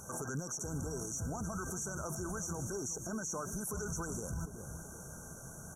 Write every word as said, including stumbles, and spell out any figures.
For the next ten days, one hundred percent of the original base M S R P for their trade-in.